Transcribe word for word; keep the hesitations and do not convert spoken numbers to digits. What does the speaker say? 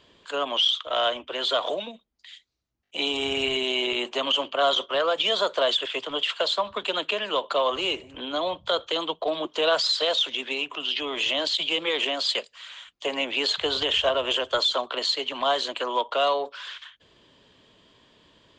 a empresa Rumo e demos um prazo para ela. Dias atrás foi feita a notificação, porque naquele local ali não está tendo como ter acesso de veículos de urgência e de emergência, tendo em vista que eles deixaram a vegetação crescer demais naquele local.